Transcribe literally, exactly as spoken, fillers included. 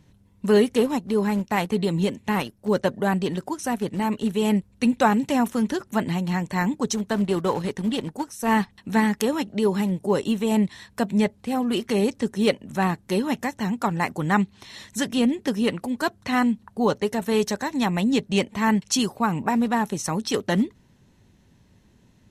Với kế hoạch điều hành tại thời điểm hiện tại của Tập đoàn Điện lực Quốc gia Việt Nam E V N, tính toán theo phương thức vận hành hàng tháng của Trung tâm Điều độ Hệ thống Điện Quốc gia và kế hoạch điều hành của E V N cập nhật theo lũy kế thực hiện và kế hoạch các tháng còn lại của năm. Dự kiến thực hiện cung cấp than của T K V cho các nhà máy nhiệt điện than chỉ khoảng ba mươi ba phẩy sáu triệu tấn.